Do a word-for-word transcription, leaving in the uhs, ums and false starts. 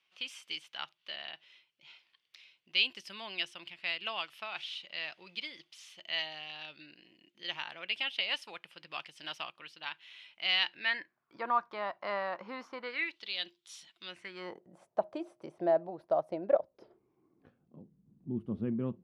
statistiskt att eh, det är inte så många som kanske lagförs eh, och grips eh, i det här. Och det kanske är svårt att få tillbaka sina saker och sådär. Eh, men Jan-Åke, eh, hur ser det ut rent, om man säger statistiskt, med bostadsinbrott? Bostadsinbrott